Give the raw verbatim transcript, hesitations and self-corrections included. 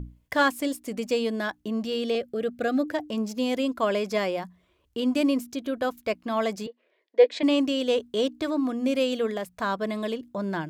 ഖാസിൽ സ്ഥിതിചെയ്യുന്ന ഇന്ത്യയിലെ ഒരു പ്രമുഖ engineering കോളേജായ Indian institute of technology ദക്ഷിണേന്ത്യയിലെ ഏറ്റവും മുൻനിരയിലുള്ള സ്ഥാപനങ്ങളിൽ ഒന്നാണ്.